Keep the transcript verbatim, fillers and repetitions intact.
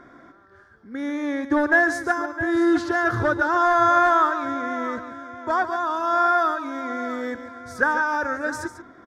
میدونستم پیش خدایی بابایی سر رسید